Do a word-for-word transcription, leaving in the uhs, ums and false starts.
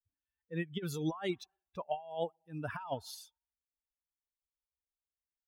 and it gives light to all in the house.